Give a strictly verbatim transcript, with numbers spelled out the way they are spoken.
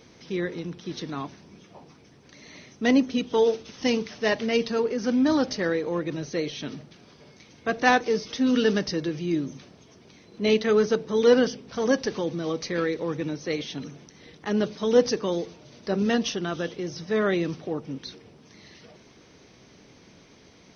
here in Chisinau. Many people think that NATO is a military organization, but that is too limited a view. NATO is a politi- political military organization, and the political dimension of it is very important.